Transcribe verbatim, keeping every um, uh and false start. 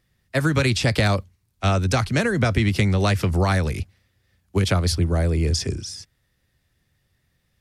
Everybody check out uh, the documentary about B B King, The Life of Riley, which obviously Riley is his